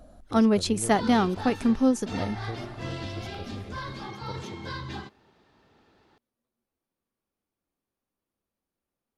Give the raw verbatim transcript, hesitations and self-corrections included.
on which he sat down quite composedly.